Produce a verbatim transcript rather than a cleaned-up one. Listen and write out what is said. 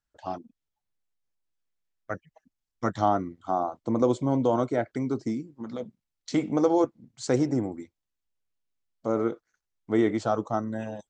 पठान। पठ, पठान, हाँ, तो मतलब उसमें उन दोनों की एक्टिंग तो थी, मतलब ठीक, मतलब वो सही थी मूवी। पर वही है कि शाहरुख खान ने